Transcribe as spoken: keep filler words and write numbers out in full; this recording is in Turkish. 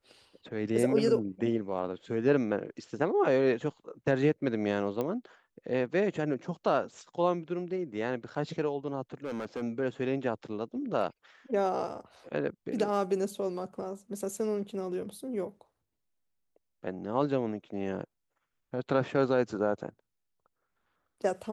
Mesela o ya da Söyleyebilirim değil bu arada. Söylerim ben istesem ama öyle çok tercih etmedim yani o zaman. E, ve hani çok da sık olan bir durum değildi. Yani birkaç kere olduğunu hatırlıyorum. Ben sen böyle söyleyince hatırladım da. ya Öyle bir de bir, abine sormak lazım. Mesela sen onunkini alıyor musun? Yok. ben ne alacağım onunkini ya? Her taraf şarj aleti zaten. Ya